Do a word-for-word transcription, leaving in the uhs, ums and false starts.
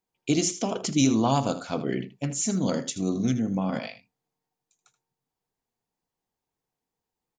It is thought to be lava-covered and similar to a lunar mare.